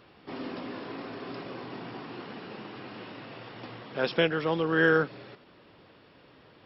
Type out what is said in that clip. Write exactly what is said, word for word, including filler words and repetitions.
Has fenders on the rear.